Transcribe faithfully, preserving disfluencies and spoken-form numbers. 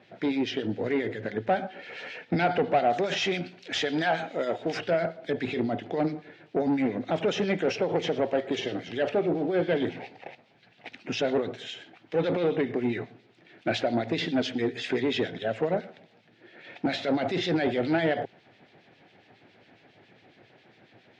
πήγε σε εμπορία κτλ. Να το παραδώσει σε μια χούφτα επιχειρηματικών ομίλων. Αυτός είναι και ο στόχος της Ευρωπαϊκής Ένωσης. Γι' αυτό το κουκουέ καλεί τους αγρότες. Πρώτα πρώτα το Υπουργείο. Να σταματήσει να σφυρίζει αδιάφορα, να σταματήσει να γερνάει από